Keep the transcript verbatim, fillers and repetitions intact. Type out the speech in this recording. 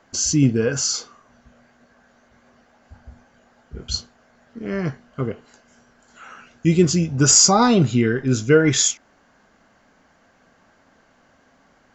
see this. Oops. Yeah, okay. You can see the sign here is very strong.